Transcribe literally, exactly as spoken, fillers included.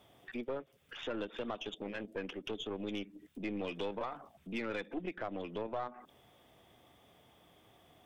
să lăsăm acest moment pentru toți românii din Moldova, din Republica Moldova,